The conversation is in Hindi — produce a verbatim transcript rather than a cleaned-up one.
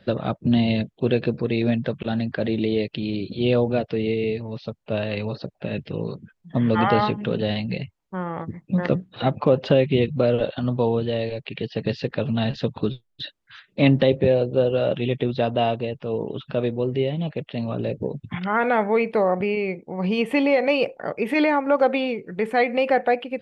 मतलब आपने पूरे के पूरे इवेंट तो प्लानिंग कर ही ली है कि ये होगा तो ये हो सकता है हो सकता है तो हम लोग इधर हाँ। शिफ्ट हो जाएंगे। हाँ। हाँ। मतलब आपको अच्छा है कि एक बार अनुभव हो जाएगा कि कैसे कैसे करना है सब कुछ। एंड टाइप पे अगर रिलेटिव ज्यादा आ गए तो उसका भी बोल दिया है ना कैटरिंग वाले को। हाँ ना, वही तो अभी, वही इसीलिए नहीं, इसीलिए हम लोग अभी डिसाइड नहीं कर पाए कि